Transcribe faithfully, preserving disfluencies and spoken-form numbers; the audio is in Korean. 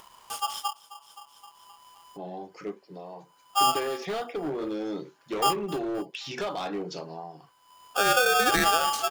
어, 그랬구나. 근데 생각해보면은 여름도 비가 많이 오잖아.